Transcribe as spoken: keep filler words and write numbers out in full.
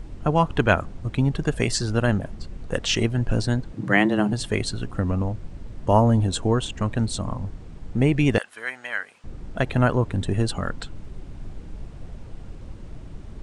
I walked about, looking into the faces that I met. That shaven peasant, branded on his face as a criminal, bawling his hoarse, drunken song. Maybe that very Mary. I cannot look into his heart.